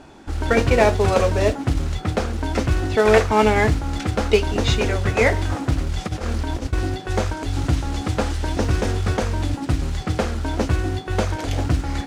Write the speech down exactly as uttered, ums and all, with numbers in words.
break it up a little bit, throw it on our baking sheet over here.